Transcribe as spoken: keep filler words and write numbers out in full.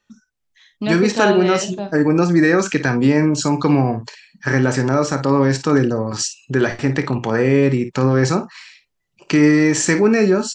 No he Yo he visto escuchado de algunos, eso. algunos videos que también son como relacionados a todo esto de los, de la gente con poder y todo eso, que según ellos